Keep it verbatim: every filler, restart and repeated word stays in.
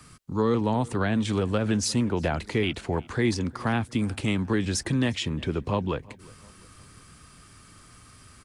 Royal author Angela Levin singled out Kate for praise in crafting the Cambridge's connection to the public.